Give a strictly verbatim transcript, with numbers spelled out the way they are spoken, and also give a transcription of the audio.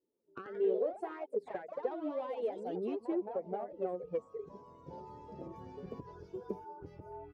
On the alert side, subscribe to W I E S on YouTube for more Illinois history.